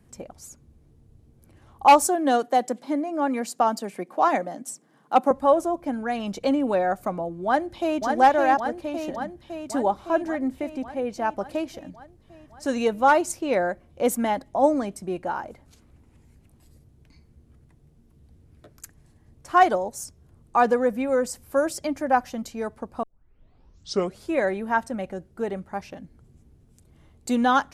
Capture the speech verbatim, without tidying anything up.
tails. Also note that depending on your sponsor's requirements, a proposal can range anywhere from a one-page letter application to a one hundred fifty page application, so the advice here is meant only to be a guide. Titles are the reviewer's first introduction to your proposal, so here you have to make a good impression. Do not